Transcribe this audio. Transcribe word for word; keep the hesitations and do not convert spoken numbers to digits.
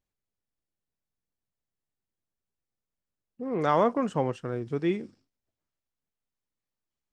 হুম, আমার কোনো সমস্যা নেই যদি